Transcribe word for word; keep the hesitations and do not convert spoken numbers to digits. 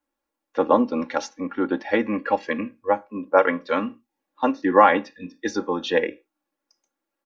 The London cast included Hayden Coffin, Rapton Barrington, Huntley Wright and Isabel Jay.